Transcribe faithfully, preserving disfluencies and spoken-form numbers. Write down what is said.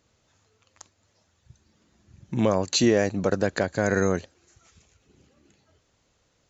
молчать бардака король